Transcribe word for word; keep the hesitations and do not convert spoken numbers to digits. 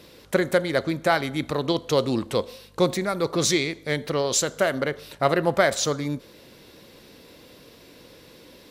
trentamila quintali di prodotto adulto. Continuando così, entro settembre avremo perso l'intero